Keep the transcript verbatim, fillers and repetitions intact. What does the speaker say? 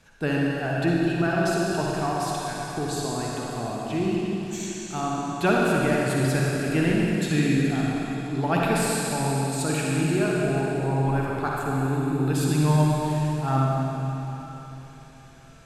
then uh, do email us at podcast at courtside dot org. Um, don't forget, as we said at the beginning, to um, like us on social media or, or on whatever platform you're listening on. Um,